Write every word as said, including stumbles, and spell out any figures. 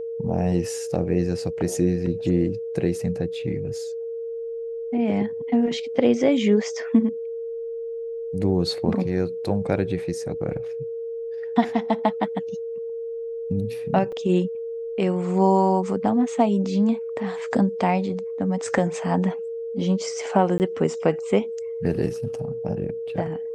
Mas talvez eu só precise de três tentativas. É, eu acho que três é justo. Duas, porque Bom, eu tô um cara difícil agora. Enfim. ok. Eu vou, vou dar uma saidinha, tá ficando tarde, dar uma descansada. A gente se fala depois, pode ser? Beleza, então. Valeu. Tchau. Tá.